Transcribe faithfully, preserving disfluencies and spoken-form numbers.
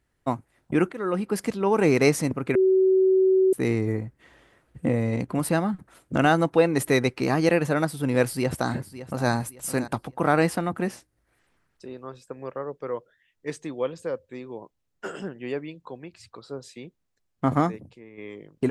No, yo creo que lo lógico es que luego regresen, porque este, eh, ¿cómo se llama? No, nada, no pueden, este, de que, ah, ya regresaron a sus universos y ya está. O sea, suena tampoco raro eso, ¿no crees? Sí, no, sí está muy raro, pero este igual, este, te digo, yo ya vi en cómics y cosas así, Ajá. de que Y